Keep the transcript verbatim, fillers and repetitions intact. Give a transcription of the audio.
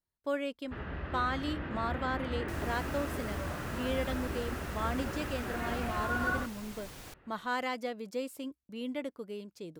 പ്പോഴേക്കും പാലി മാർവാറിലെ റാത്തോർസിന് കീഴടങ്ങുകയും വാണിജ്യകേന്ദ്രമായി മാറുന്നതിന് മുൻപ് മഹാരാജ വിജയ് സിംഗ് വീണ്ടെടുക്കുകയും ചെയ്തു.